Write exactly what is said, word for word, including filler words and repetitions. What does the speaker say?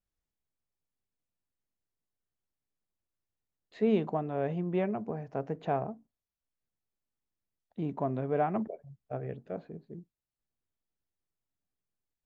Sí, cuando es invierno, pues está techada. Y cuando es verano, pues está abierta, sí, sí.